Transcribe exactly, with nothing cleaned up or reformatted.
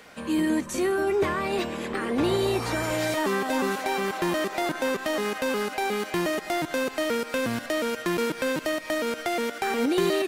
You tonight, I need your love. I need